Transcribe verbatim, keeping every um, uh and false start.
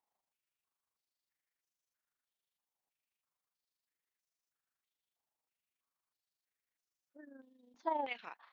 อืมใช่เลยค่ะ